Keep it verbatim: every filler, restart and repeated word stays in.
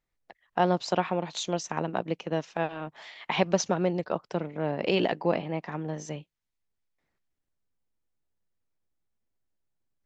انا بصراحة ما رحتش مرسى علم قبل كده، فاحب اسمع منك اكتر. آه، ايه الاجواء هناك عاملة ازاي؟